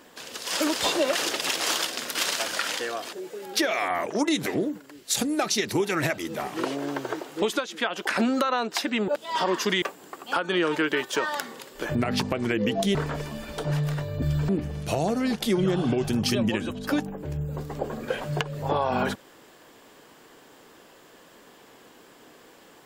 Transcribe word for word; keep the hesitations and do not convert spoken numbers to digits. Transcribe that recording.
별로 튀네. 자, 우리도 손낚시에 도전을 해봅니다. 보시다시피 아주 간단한 채빔, 바로 줄이 바늘이 연결돼 있죠. 네. 낚싯바늘에 미끼, 벌을 끼우면 모든 준비는 끝. 네. 아...